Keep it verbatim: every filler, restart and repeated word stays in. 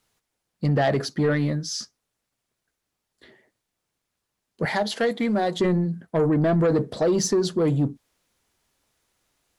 in that experience. Perhaps try to imagine or remember the places where you